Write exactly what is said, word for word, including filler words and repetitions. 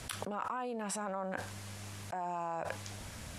mä aina sanon ää,